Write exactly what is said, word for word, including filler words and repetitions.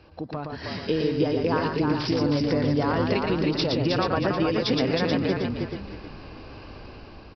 e di attenzione per gli altri, quindi c'è di roba da dire, ce n'è veramente